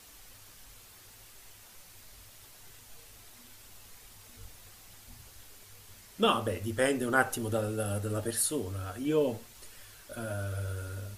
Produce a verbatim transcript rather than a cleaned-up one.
No, beh, dipende un attimo dal- dalla persona. Io eh,